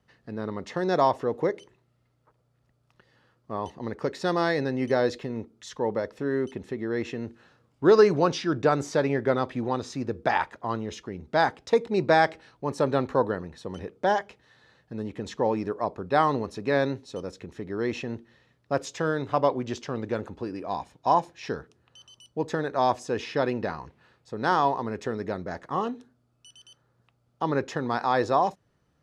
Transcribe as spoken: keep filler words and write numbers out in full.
And then I'm going to turn that off real quick. Well, I'm going to click semi, and then you guys can scroll back through configuration. Really, once you're done setting your gun up, you want to see the back on your screen. Back, take me back once I'm done programming. So I'm going to hit back, and then you can scroll either up or down once again. So that's configuration. Let's turn, how about we just turn the gun completely off? Off? Sure. We'll turn it off, it says shutting down. So now I'm going to turn the gun back on. I'm going to turn my eyes off.